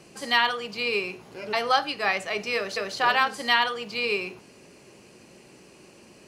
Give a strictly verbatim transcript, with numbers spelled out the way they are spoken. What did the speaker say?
To Natalie G. I love you guys. I do. So shout out to Natalie G.